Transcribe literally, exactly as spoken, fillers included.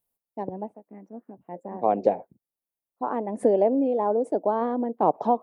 กราบนมัสการเจ้าค่ะพระอาจารย์ พรจ้ะพออ่านหนังสือเล่มนี้แล้วรู้สึกว่ามันตอบข้อ